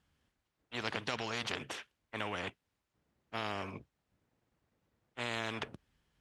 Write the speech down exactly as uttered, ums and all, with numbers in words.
be like a double agent in a way. Um, and